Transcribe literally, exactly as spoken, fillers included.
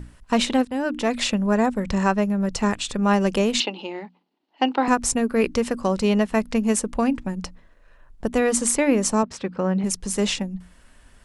I should have no objection whatever to having him attached to my legation here, and perhaps no great difficulty in effecting his appointment. But there is a serious obstacle in his position.